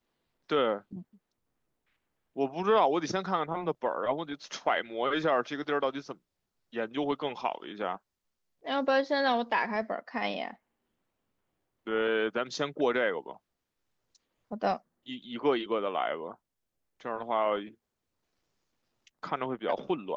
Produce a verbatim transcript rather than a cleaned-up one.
对，我不知道，我得先看看他们的本儿，然后我得揣摩一下这个地儿到底怎么研究会更好一下。要不然先让我打开本儿看一眼。对，咱们先过这个吧，好的。一一个一个的来吧，这样的话看着会比较混乱。